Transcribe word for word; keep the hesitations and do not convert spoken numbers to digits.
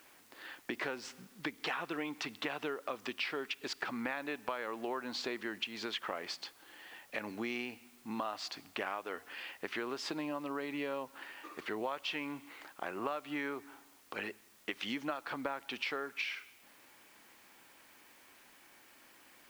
Because the gathering together of the church is commanded by our Lord and Savior, Jesus Christ. And we must gather. If you're listening on the radio, if you're watching, I love you. But if you've not come back to church,